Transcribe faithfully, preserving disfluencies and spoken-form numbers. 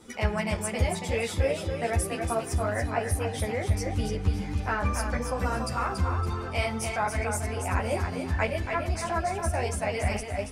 And when it's finished, traditionally the recipe calls for ice and sugar to be um, sprinkled on top and strawberries to be added. I didn't have any strawberries, so I decided I